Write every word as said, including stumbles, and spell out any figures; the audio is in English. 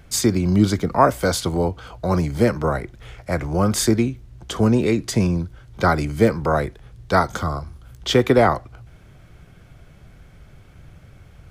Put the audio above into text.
City Music and Art Festival on Eventbrite at one city twenty eighteen dot eventbrite dot com. Check it out.